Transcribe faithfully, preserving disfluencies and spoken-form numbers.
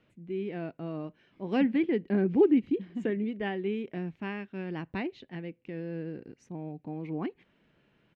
idée euh, a, a relevé le, un beau défi, celui d'aller euh, faire euh, la pêche avec euh, son conjoint.